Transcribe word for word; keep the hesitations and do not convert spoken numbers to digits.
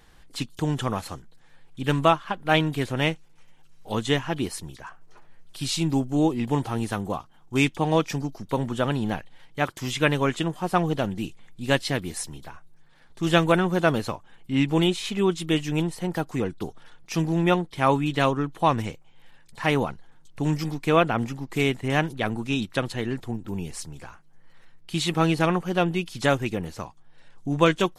직통전화선, 이른바 핫라인 개선에 어제 합의했습니다. 기시 노부오 일본 방위상과 웨이펑어 중국 국방부장은 이날 약 두 시간에 걸친 화상회담 뒤 이같이 합의했습니다. 두 장관은 회담에서 일본이 실효 지배 중인 센카쿠 열도, 중국명 랴오위랴오를 포함해 타이완, 동중국해와 남중국해에 대한 양국의 입장 차이를 논의했습니다. 기시 방위상은 회담 뒤 기자회견에서 우발적